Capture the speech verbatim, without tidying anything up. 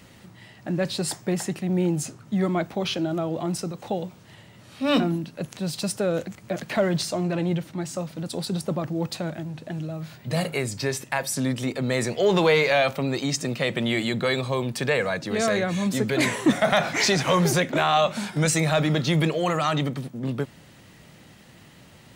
And that just basically means you're my portion and I will answer the call. Hmm. And it was just a, a courage song that I needed for myself, and it's also just about water and, and love. That is just absolutely amazing. All the way uh, from the Eastern Cape, and you, you're going home today, right? You were yeah, saying. Yeah, I'm homesick. You've been, she's homesick now, missing hubby, but you've been all around. You've been,